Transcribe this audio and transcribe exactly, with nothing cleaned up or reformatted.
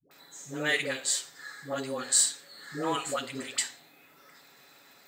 Americans were the ones known for the grit.